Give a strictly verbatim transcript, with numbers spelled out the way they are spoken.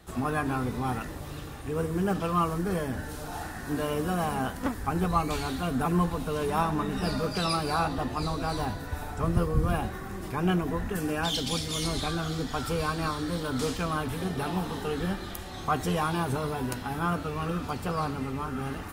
மோதியாண்டானுடைய குமாரன். இவருக்கு முன்ன பெருமாள் வந்து இந்த இதை பஞ்சபாண்டவர்கிட்ட தர்மபுரத்தில் யாகம் பண்ணிட்டு துட்டெல்லாம் யாகத்தை பண்ண விட்டாத சொந்த குருவை கண்ணனை கூப்பிட்டு இந்த யாகத்தை பூர்த்தி பண்ண கண்ணன் வந்து பச்சை யானையாக வந்து இந்த துட்டெல்லாம் ஆக்கிட்டு தர்மபுரத்துக்கு பச்சை யானையாக சொல்கிறாங்க. அதனால் பெருமாளுக்கு பச்சை வாரண பெருமாள் பேர்.